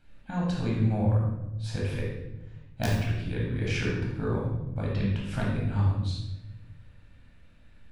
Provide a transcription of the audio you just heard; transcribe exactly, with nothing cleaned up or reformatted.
"I'll tell you more," said Fay, after he had reassured the girl by dint of friendly nods.